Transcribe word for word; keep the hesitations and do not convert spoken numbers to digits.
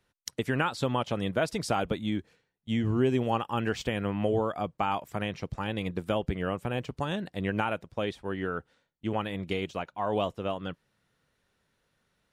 if you're not so much on the investing side, but you you really want to understand more about financial planning and developing your own financial plan, and you're not at the place where you're you want to engage like our wealth development